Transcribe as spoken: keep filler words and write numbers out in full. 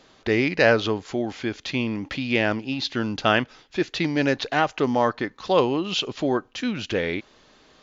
Date as of four fifteen p m Eastern Time, fifteen minutes after market close for Tuesday,